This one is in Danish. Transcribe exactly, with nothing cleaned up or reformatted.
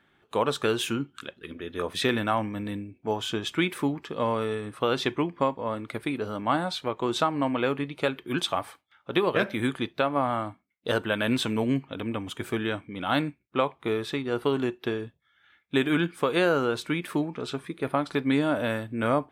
Gothersgade Syd, eller jeg ved ikke om det er det officielle navn, men en, vores street food og øh, Fredericia Brewpub og en café, der hedder Meyers, var gået sammen om at lave det, de kaldte øltræf. Og det var ja. rigtig hyggeligt. Der var, jeg havde blandt andet som nogen af dem, der måske følger min egen blog, øh, set, jeg havde fået lidt, øh, lidt øl foræret af street food, og så fik jeg faktisk lidt mere af Nørre